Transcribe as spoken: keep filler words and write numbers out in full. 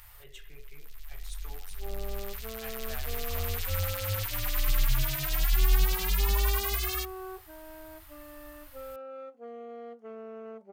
educated at Stokes and